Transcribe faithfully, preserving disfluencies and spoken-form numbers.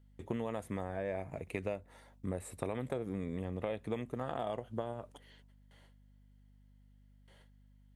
يكون ونس معايا كده. بس طالما انت يعني رأيك كده، ممكن اروح بقى.